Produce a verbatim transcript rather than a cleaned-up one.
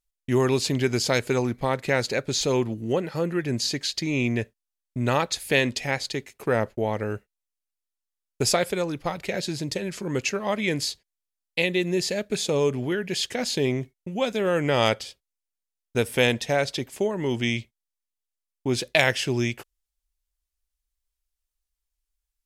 You are listening to the Sci Fidelity Podcast, episode one hundred sixteen, Not Fantastic Crap Water. The Sci Fidelity Podcast is intended for a mature audience, and in this episode, we're discussing whether or not the Fantastic Four movie was actually